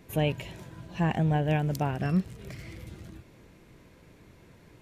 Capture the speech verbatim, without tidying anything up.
It's like patent leather on the bottom.